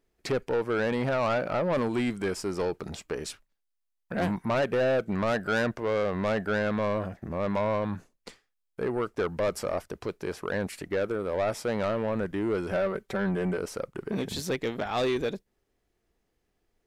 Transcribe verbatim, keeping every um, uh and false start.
tip over anyhow. I, I want to leave this as open space. Yeah. My dad and my grandpa and my grandma, and my mom, they worked their butts off to put this ranch together. The last thing I want to do is have it turned into a subdivision. It's just like a value that